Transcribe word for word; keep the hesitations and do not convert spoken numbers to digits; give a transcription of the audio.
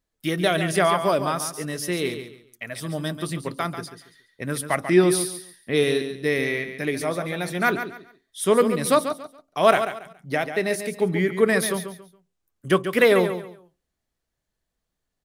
tiende a venirse abajo además en, ese, en esos momentos importantes, en esos partidos eh, de televisados a nivel nacional. Solo en Minnesota. Ahora, ya tenés que convivir con eso. Yo creo